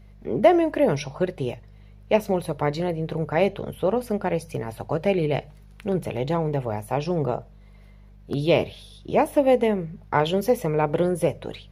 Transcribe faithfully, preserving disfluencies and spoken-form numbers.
Dă-mi un creion și o hârtie. I-a smuls o pagină dintr-un caiet unsuros în care își ținea socotelile. Nu înțelegea unde voia să ajungă. Ieri, ia să vedem, ajunsesem la brânzeturi.